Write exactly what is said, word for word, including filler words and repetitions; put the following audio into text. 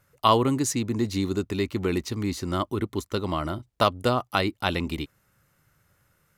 ഔറംഗസീബിന്റെ ജീവിതത്തിലേക്ക് വെളിച്ചം വീശുന്ന ഒരു പുസ്തകമാണ് തബ്ദ ഐ അലംഗിരി.